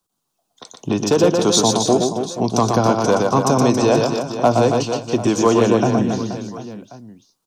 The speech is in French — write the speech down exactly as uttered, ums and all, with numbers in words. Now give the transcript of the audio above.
Les dialectes centraux ont un caractère intermédiaire avec et des voyelles amuies.